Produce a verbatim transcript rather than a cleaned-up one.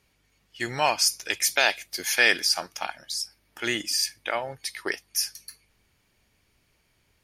You must expect to fail sometimes. Please don't quit.